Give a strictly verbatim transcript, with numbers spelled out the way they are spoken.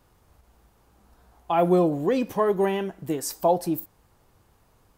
I will reprogram this faulty